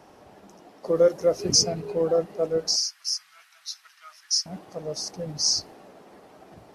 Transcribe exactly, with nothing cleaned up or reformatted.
Coder graphics and coder palettes are similar terms for graphics and color schemes.